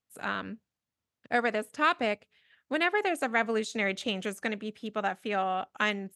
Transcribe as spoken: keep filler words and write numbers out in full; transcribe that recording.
um, over this topic. Whenever there's a revolutionary change, there's going to be people that feel un-